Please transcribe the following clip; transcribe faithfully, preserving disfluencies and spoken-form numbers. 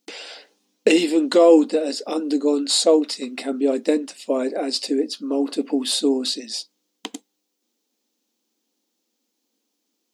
Even gold that has undergone salting can be identified as to its multiple sources.